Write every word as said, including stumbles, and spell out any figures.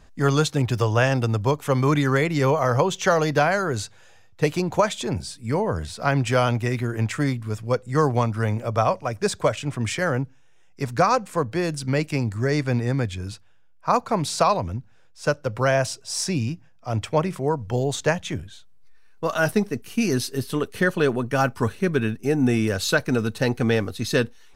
You're listening to The Land and the Book from Moody Radio. Our host, Charlie Dyer, is taking questions, yours. I'm John Gager, intrigued with what you're wondering about, like this question from Sharon. If God forbids making graven images, how come Solomon set the brass C on twenty-four bull statues? Well, I think the key is, is to look carefully at what God prohibited in the uh, second of the Ten Commandments. He said,